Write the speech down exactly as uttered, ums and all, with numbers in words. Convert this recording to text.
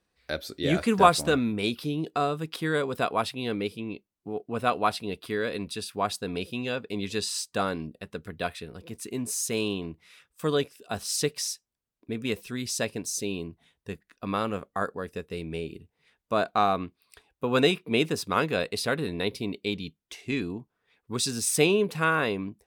Absolutely. Yeah, you could definitely. watch the making of Akira without watching a making without watching Akira and just watch the making of, and you're just stunned at the production. Like, it's insane for like a six, maybe a three second scene, the amount of artwork that they made. But um, but when they made this manga, it started in nineteen eighty-two, which is the same time